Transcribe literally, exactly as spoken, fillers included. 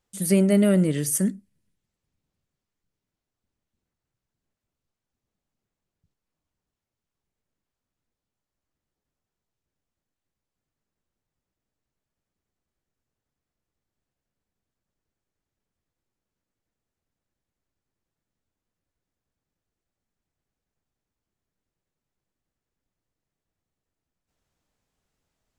Düzeyinde ne önerirsin?